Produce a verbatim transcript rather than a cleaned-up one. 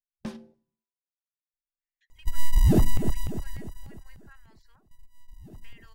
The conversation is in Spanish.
Sí, porque en México él es muy, muy famoso, pero